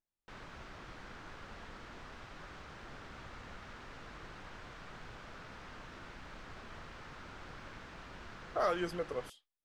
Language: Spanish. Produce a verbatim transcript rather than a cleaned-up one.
Ah, diez metros.